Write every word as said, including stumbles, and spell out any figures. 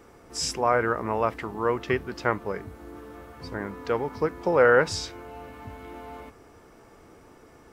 slider on the left to rotate the template. So I'm going to double click Polaris.